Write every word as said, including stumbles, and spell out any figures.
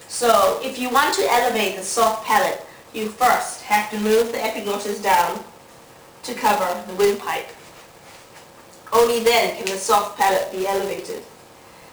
So if you want to elevate the soft palate, you first have to move the epiglottis down to cover the windpipe. Only then can the soft palate be elevated.